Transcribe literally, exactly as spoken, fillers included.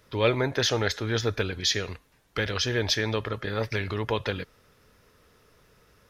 Actualmente son estudios de televisión, pero siguen siendo propiedad del Grupo Televisa.